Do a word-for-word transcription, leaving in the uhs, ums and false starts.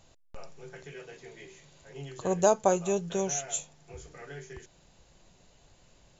когда пойдет дождь?